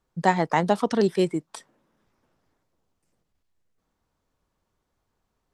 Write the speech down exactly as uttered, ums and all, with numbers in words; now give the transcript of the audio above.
انت اتعلمتها الفترة اللي فاتت.